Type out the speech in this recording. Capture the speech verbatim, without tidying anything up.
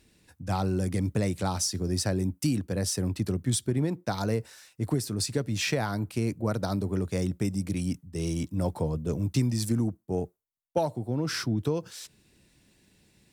dal gameplay classico dei Silent Hill per essere un titolo più sperimentale, e questo lo si capisce anche guardando quello che è il pedigree dei No Code, un team di sviluppo poco conosciuto